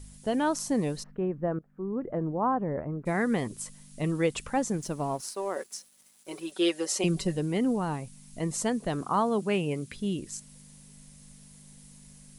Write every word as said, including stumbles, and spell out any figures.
Then Alcinous gave them food and water and garments and rich presents of all sorts. And he gave the same to the Minuai, and sent them all away in peace.